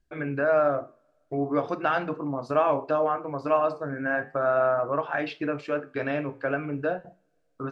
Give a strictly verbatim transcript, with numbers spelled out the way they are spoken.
من ده. وبياخدنا عنده في المزرعة وبتاع، وعنده مزرعة أصلا هناك، فبروح أعيش كده في شوية الجناين والكلام من ده.